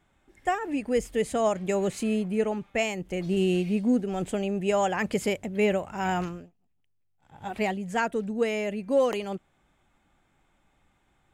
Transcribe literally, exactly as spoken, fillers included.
Davi questo esordio così dirompente di, di Gudmundsson in viola, anche se è vero ha, ha realizzato due rigori, non